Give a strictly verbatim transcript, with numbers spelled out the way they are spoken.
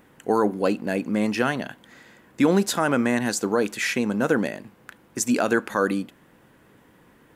or a white knight mangina. The only time a man has the right to shame another man is the other party